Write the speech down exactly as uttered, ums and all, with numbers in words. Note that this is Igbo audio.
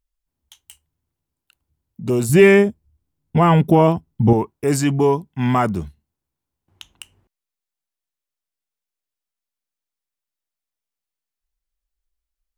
Dozie Nwankwọ bụ ezigbo mmadụ.